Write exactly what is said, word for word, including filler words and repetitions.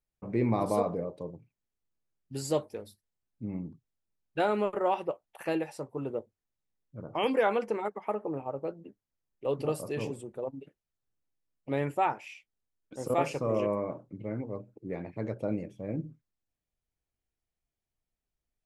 مربين مع بعض بالظبط. يعتبر. بالظبط يا اسطى. امم. ده مره واحده تخيل يحصل كل ده. لا. عمري عملت معاكم حركه من الحركات دي، لو لا تراست طبعا. ايشوز والكلام ده. ما ينفعش ما بس هو ينفعش يا لسه بروجكت. ابراهيم غلط يعني حاجة تانية فاهم.